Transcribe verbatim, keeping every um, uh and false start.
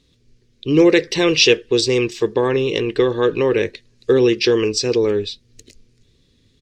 Nordic Township was named for Barney and Gerhard Nordic, early German settlers.